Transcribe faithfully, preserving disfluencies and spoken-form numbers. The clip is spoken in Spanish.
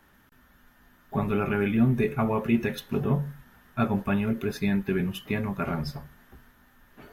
Cuando la rebelión de Agua Prieta explotó, acompañó al presidente Venustiano Carranza.